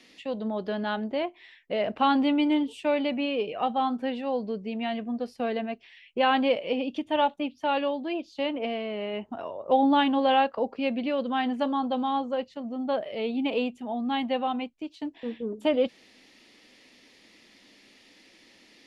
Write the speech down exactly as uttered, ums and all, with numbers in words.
çalışıyordum o dönemde. E, pandeminin şöyle bir avantajı oldu diyeyim, yani bunu da söylemek. Yani e, iki tarafta iptal olduğu için e, online olarak okuyabiliyordum. Aynı zamanda mağaza açıldığında e, yine eğitim online devam ettiği için Hı hı. tele